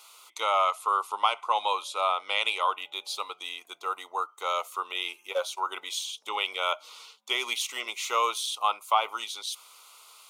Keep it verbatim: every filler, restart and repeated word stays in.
Uh, for, for my promos, uh, Manny already did some of the, the dirty work uh, for me. Yes, we're going to be doing uh, daily streaming shows on Five Reasons